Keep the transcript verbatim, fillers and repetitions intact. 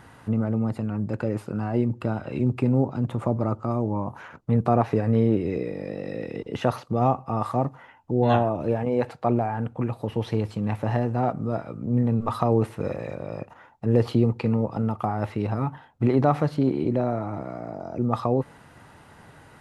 يعني معلومات عن الذكاء الاصطناعي يمكن يمكن أن تفبرك ومن طرف يعني آه، شخص ما آخر، نعم. ويعني يتطلع عن كل خصوصيتنا. فهذا ب- من المخاوف آه، التي يمكن أن نقع فيها. بالإضافة إلى المخاوف